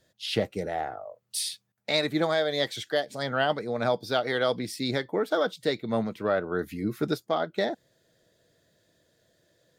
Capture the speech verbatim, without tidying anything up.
check it out. And if you don't have any extra scratch laying around, but you want to help us out here at L B C headquarters, how about you take a moment to write a review for this podcast?